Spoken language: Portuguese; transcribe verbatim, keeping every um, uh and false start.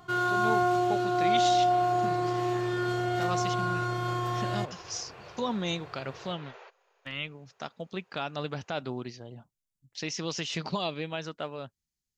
tô um pouco triste. Tava assistindo. Flamengo, cara, o Flamengo tá complicado na Libertadores, velho. Não sei se você chegou a ver, mas eu tava